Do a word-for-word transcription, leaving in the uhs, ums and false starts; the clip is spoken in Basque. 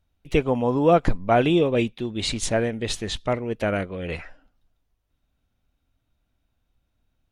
Egiteko moduak balio baitu bizitzaren beste esparruetarako ere.